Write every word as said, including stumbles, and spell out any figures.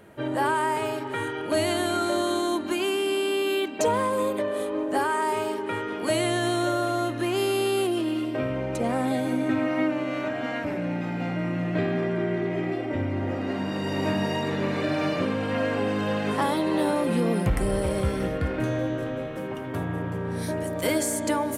Thy will be done, thy will be done. I know you're good, but this don't